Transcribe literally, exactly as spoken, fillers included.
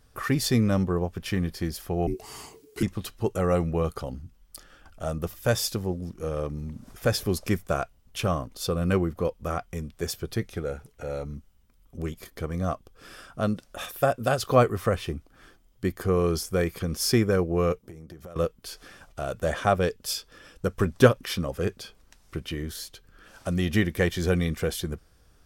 increasing number of opportunities for people to put their own work on, and the festival um, festivals give that chance. And I know we've got that in this particular um, week coming up, and that that's quite refreshing because they can see their work being developed, uh, they have it, the production of it produced, and the adjudicator is only interested in the